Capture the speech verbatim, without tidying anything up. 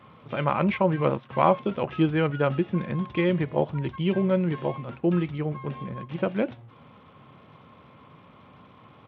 uns einmal anschauen, wie man das craftet. Auch hier sehen wir wieder ein bisschen Endgame. Wir brauchen Legierungen, wir brauchen Atomlegierungen und ein Energietablett.